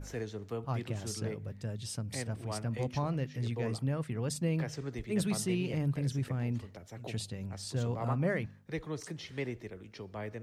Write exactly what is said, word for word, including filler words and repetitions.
să rezolvăm virusurile so, but uh, just some stuff we stumble upon that, as you guys know, if you're listening, things we see and things we find interesting. So, uh, Mary, recunoscând și meritele lui Joe Biden,